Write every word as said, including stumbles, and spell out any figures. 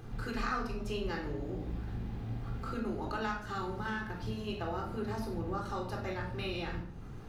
คือถ้าเอาจริงๆอะหนูคือหนูก็รักเขามากกับพี่แต่ว่าคือถ้าสมมติว่าเขาจะไปรักเมย์อะ